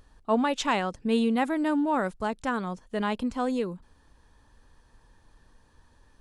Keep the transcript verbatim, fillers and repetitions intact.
Oh my child, may you never know more of Black Donald than I can tell you.